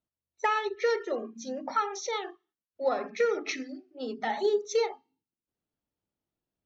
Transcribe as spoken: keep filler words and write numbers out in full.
在这种情况下，我支持你的意见。